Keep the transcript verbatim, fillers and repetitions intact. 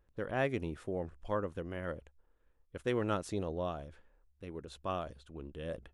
Their agony formed part of their merit. If they were not seen alive, they were despised when dead.